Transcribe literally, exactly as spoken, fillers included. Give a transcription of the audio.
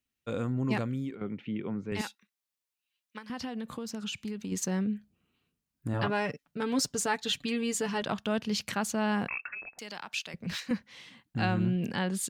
äh, Monogamie ja. irgendwie um sich. Ja. Man hat halt eine größere Spielwiese. Ja. Aber man muss besagte Spielwiese halt auch deutlich krasser abstecken, mhm. ähm, als